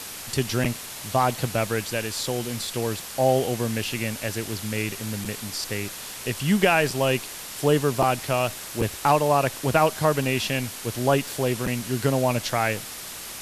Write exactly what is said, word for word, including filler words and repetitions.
to drink vodka beverage that is sold in stores all over Michigan as it was made in the Mitten State. If you guys like flavored vodka without a lot of without carbonation, with light flavoring, you're going to want to try it.